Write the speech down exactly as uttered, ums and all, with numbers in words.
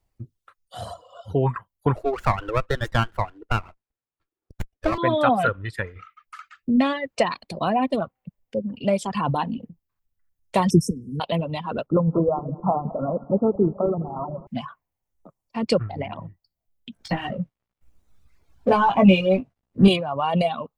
ครูคุณครูสอนหรือว่าเป็นอาจารย์สอนหรือเปล่าครับหรือก็ว่าเป็นจ็อบเสริมเฉยน่าจะแต่ว่าน่าจะแบบเป็นในสถาบันการศึกษาอะไรแบบเนี้ยค่ะแบบโรงเรียนแทนแต่ว่าไม่ใช่ติวเตอร์แล้วอะไรแบบเนี้ยค่ะถ้าจๆอืบไปแล้วมใช่แล้วอันนี้มีแบบว่าแนว